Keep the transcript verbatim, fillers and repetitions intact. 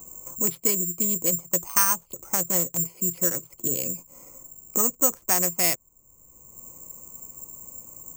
which digs deep into the past, present, and future of skiing. Both books benefit